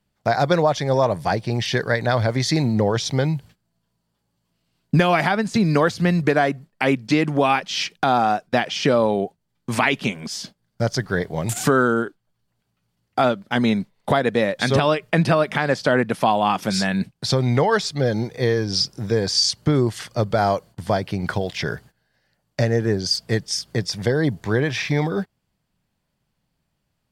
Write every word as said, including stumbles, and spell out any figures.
Like, I've been watching a lot of Viking shit right now. Have you seen Norseman? No, I haven't seen Norseman, but I I did watch uh, that show Vikings. That's a great one. For, uh, I mean, quite a bit so, until it until it kind of started to fall off, and then. So Norseman is this spoof about Viking culture, and it is it's it's very British humor.